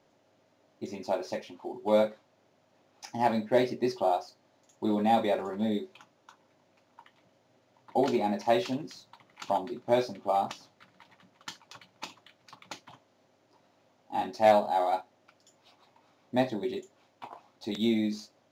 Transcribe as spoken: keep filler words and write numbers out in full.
is inside a section called work. And having created this class, we will now be able to remove all the annotations from the person class and tell our meta widget to use